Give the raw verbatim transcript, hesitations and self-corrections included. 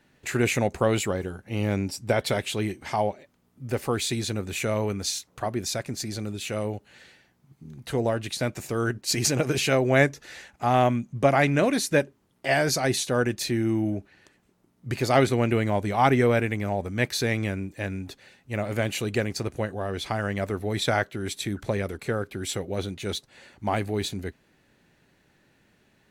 traditional prose writer. And that's actually how the first season of the show and the, probably the second season of the show, to a large extent, the third season of the show went. Um, but I noticed that as I started to, because I was the one doing all the audio editing and all the mixing and, and, you know, eventually getting to the point where I was hiring other voice actors to play other characters. So it wasn't just my voice and Vic.